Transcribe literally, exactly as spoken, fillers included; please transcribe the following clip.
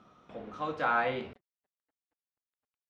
ผมเข้าใจ